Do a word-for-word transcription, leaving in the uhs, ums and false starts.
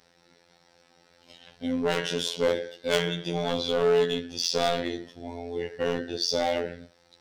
In retrospect, everything was already decided when we heard the siren.